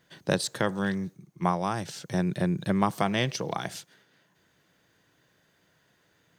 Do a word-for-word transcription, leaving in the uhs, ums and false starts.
that's covering my life and, and, and my financial life.